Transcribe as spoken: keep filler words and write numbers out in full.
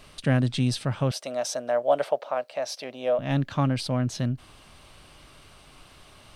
Strategies for hosting us in their wonderful podcast studio, and Connor Sorensen.